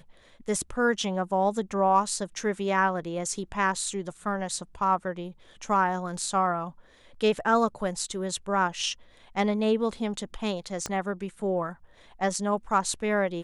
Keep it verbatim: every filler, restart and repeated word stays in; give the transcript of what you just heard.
this purging of all the dross of triviality as he passed through the furnace of poverty, trial, and sorrow, gave eloquence to his brush, and enabled him to paint as never before, as no prosperity